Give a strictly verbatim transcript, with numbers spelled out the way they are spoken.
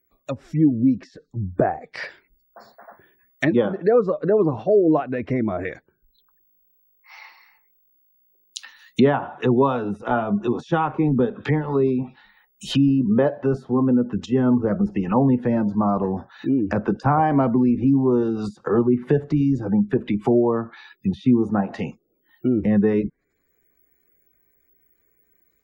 a few weeks back, and yeah. there was a, there was a whole lot that came out here. Yeah, it was. Um, it was shocking, but apparently he met this woman at the gym who happens to be an OnlyFans model. Mm. At the time, I believe he was early fifties, I think fifty-four, and she was nineteen. Mm. And they